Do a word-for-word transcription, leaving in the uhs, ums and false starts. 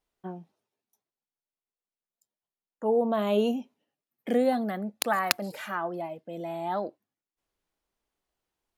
อา รู้ไหม เรื่องนั้นกลายเป็นข่าวใหญ่ไปแล้ว